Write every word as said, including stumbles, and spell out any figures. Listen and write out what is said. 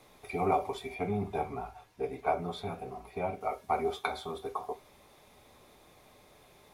Inició la oposición interna, dedicándose a denunciar varios casos de corrupción.